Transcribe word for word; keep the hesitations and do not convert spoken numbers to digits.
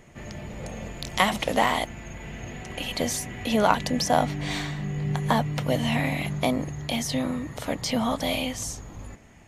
after that, he just, he locked himself up with her in his room for two whole days.